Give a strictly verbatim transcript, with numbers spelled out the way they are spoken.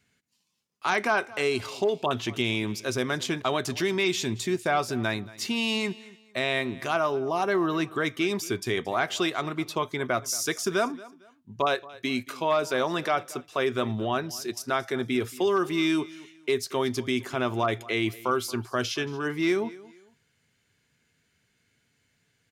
I got a whole bunch of games. As I mentioned, I went to Dreamation two thousand nineteen and got a lot of really great games to the table. Actually, I'm going to be talking about six of them, but because I only got to play them once, it's not going to be a full review. It's going to be kind of like a first impression review.